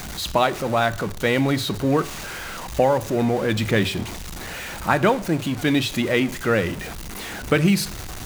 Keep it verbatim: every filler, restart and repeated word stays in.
despite the lack of family support or a formal education. I don't think he finished the eighth grade, but he's